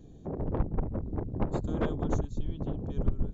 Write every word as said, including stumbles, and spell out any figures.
история большой семьи день первый